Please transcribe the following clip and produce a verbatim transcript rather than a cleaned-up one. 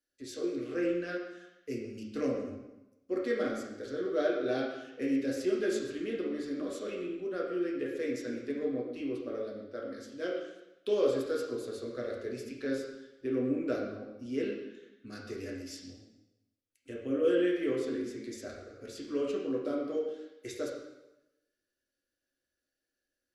Si soy reina en mi trono. ¿Por qué más? En tercer lugar, la evitación del sufrimiento, porque dice, no soy ninguna viuda indefensa, ni tengo motivos para lamentarme. Al final, todas estas cosas son características de lo mundano y el materialismo. Y al pueblo de Dios se le dice que salva. Versículo ocho, por lo tanto, estas